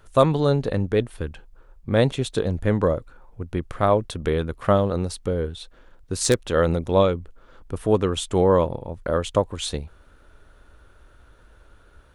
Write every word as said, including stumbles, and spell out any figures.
Northumberland and Bedford, Manchester and Pembroke would be proud to bear the crown and the spurs, the sceptre and the globe, before the restorer of aristocracy.